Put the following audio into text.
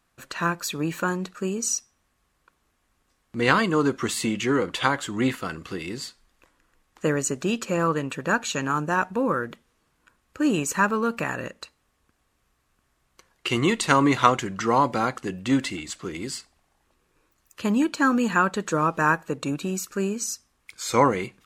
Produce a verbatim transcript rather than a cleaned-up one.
of tax refund, please? May I know the procedure of tax refund, please? There is a detailed introduction on that board. Please have a look at it. Can you tell me how to draw back the duties, please? Can you tell me how to draw back the duties, please? Sorry,